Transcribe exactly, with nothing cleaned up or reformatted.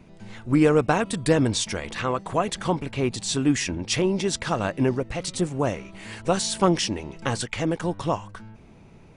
We are about to demonstrate how a quite complicated solution changes color in a repetitive way, thus functioning as a chemical clock.